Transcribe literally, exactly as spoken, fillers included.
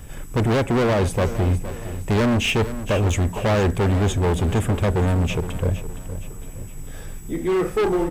But we have to realize that the, the airmanship that was required thirty years ago is a different type of airmanship today. You're a former